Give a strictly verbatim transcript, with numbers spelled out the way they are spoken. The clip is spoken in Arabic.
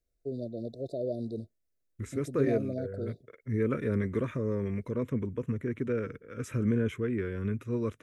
مضغوطة أوي عندنا. بس يا انتوا اسطى، الدنيا هي عاملة معاكوا ال- ايه؟ هي لا يعني الجراحة مقارنة بالبطنة كده كده أسهل منها شوية. يعني أنت تقدر